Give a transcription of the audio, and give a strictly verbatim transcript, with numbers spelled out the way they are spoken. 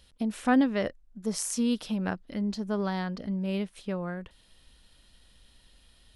In front of it, the sea came up into the land and made a fjord.